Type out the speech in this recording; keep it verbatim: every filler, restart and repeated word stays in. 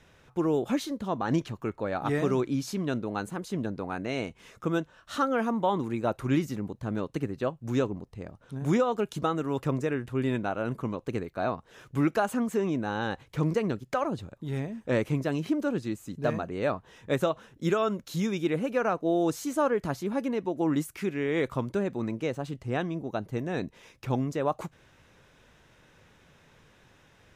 앞으로 훨씬 더 많이 겪을 거예요. 예. 앞으로 이십 년 동안, 삼십 년 동안에. 그러면 항을 한번 우리가 돌리지를 못하면 어떻게 되죠? 무역을 못해요. 네. 무역을 기반으로 경제를 돌리는 나라는 그러면 어떻게 될까요? 물가 상승이나 경쟁력이 떨어져요. 예. 네, 굉장히 힘들어질 수 있단 네. 말이에요. 그래서 이런 기후위기를 해결하고 시설을 다시 확인해보고 리스크를 검토해보는 게 사실 대한민국한테는 경제와 국